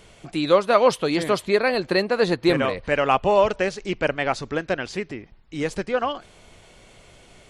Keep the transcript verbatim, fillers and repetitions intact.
veintidós de agosto y sí. estos cierran el treinta de septiembre. Pero, pero Laporte es hiper mega suplente en el City y este tío no.